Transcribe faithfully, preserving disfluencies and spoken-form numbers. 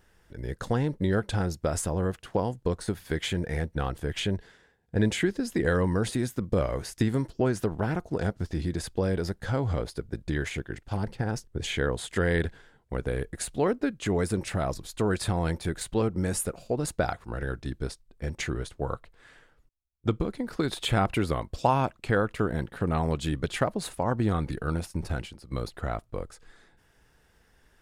and the acclaimed New York Times bestseller of twelve books of fiction and nonfiction. And in Truth is the Arrow, Mercy is the Bow, Steve employs the radical empathy he displayed as a co-host of the Dear Sugars podcast with Cheryl Strayed, where they explored the joys and trials of storytelling to explode myths that hold us back from writing our deepest and truest work. The book includes chapters on plot, character, and chronology, but travels far beyond the earnest intentions of most craft books.